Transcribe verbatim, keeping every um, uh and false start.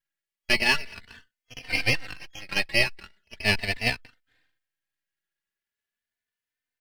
begränsande, övervinnande, spontaniteten och kreativiteten.